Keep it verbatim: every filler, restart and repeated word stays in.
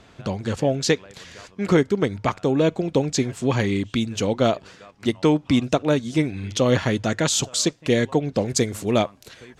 黨嘅方式。咁佢亦都明白到咧，工黨政府係變咗㗎，亦都變得咧已經唔再係大家熟悉嘅工黨政府啦。